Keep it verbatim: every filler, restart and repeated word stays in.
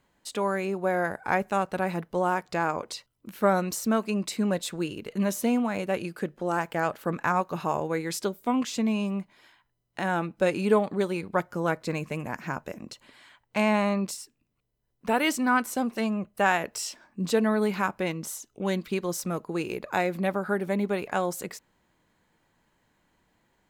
story where I thought that I had blacked out from smoking too much weed, in the same way that you could black out from alcohol, where you're still functioning, um, but you don't really recollect anything that happened. And that is not something that generally happens when people smoke weed. I've never heard of anybody else ex-